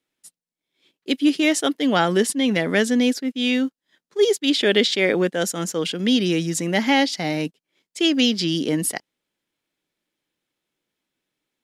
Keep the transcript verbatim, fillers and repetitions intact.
If you hear something while listening that resonates with you, please be sure to share it with us on social media using the hashtag T B G Insight.